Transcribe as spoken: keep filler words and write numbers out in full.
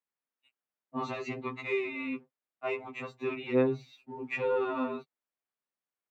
No sé, siento que hay muchas teorías, muchas